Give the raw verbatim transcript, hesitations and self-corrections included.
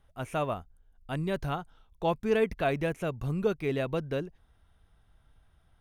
असावा, अन्यथा कॉपीराइट कायद्याचा भंग केल्याबद्दल